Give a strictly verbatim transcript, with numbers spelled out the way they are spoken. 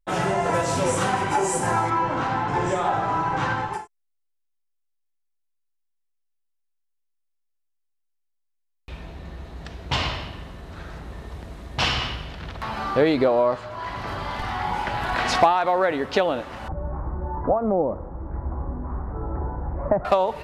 There you go, Arf. It's five already. You're killing it. One more. Oh.